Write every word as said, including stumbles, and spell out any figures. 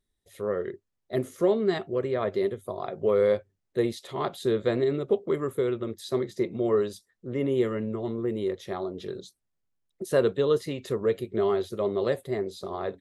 through. And from that, what he identified were these types of, and in the book we refer to them to some extent more as linear and non-linear challenges. It's that ability to recognize that on the left-hand side,